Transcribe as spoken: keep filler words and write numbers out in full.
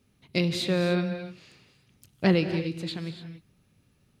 És ö, eléggé vicces, amit